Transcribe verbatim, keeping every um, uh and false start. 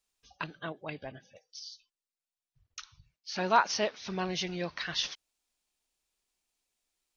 and outweigh benefits. So that's it for managing your cash flow.